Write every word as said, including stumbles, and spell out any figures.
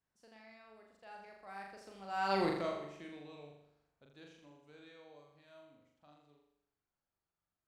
scenario. We're just out here practicing with Tyler. We thought we'd shoot a little additional video of him. There's tons of